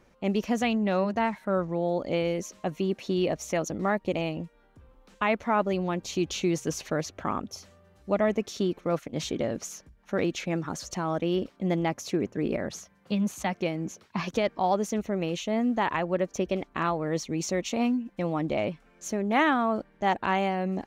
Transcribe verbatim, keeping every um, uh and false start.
And because I know that her role is a V P of sales and marketing, I probably want to choose this first prompt. What are the key growth initiatives for Atrium Hospitality in the next two or three years? In seconds, I get all this information that I would have taken hours researching in one day. So now that I am